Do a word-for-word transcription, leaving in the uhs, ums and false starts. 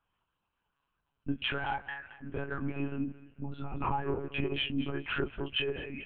The track, Better Man, was on high rotation by Triple J.